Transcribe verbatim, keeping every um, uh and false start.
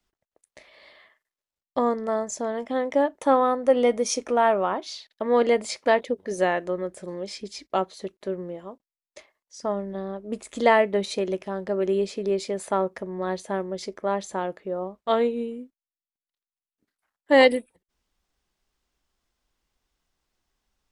Ondan sonra kanka tavanda led ışıklar var. Ama o led ışıklar çok güzel donatılmış. Hiç absürt durmuyor. Sonra bitkiler döşeli kanka, böyle yeşil yeşil salkımlar, sarmaşıklar sarkıyor. Ay, hayal et.